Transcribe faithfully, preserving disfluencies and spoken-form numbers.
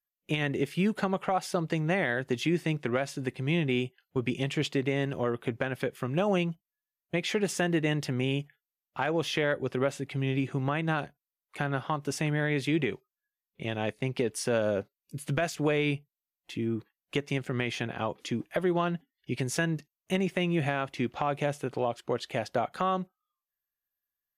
And if you come across something there that you think the rest of the community would be interested in or could benefit from knowing, make sure to send it in to me. I will share it with the rest of the community who might not kind of haunt the same areas you do. And I think it's uh, it's the best way to get the information out to everyone. You can send anything you have to podcast at the lock sports cast dot com.